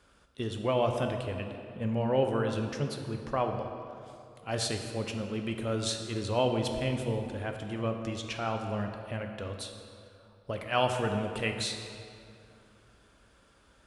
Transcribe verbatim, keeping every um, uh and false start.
is well authenticated and moreover is intrinsically probable. I say fortunately because it is always painful to have to give up these child-learned anecdotes, like Alfred and the cakes.